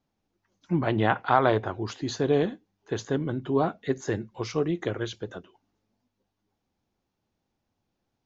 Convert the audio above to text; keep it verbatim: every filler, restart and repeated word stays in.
Baina hala eta guztiz ere, testamentua ez zen osorik errespetatu.